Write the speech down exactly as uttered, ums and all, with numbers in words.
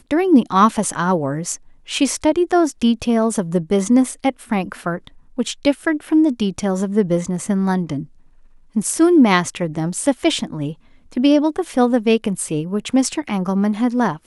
During the office hours, she studied those details of the business at Frankfurt which differed from the details of the business in London, and soon mastered them sufficiently to be able to fill the vacancy which Mister Engelman had left.